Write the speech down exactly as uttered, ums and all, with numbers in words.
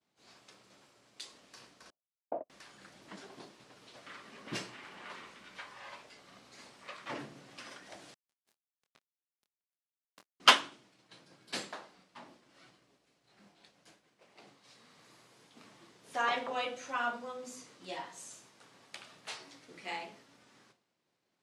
Thyroid problems, yes. Okay.